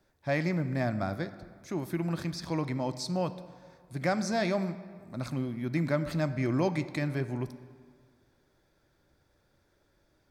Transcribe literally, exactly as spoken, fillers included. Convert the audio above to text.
האלים הם בני על מוות, שוב, אפילו מונחים פסיכולוגיים, העוצמות, וגם זה היום, אנחנו יודעים גם מבחינה ביולוגית, כן, ואבולוציונית,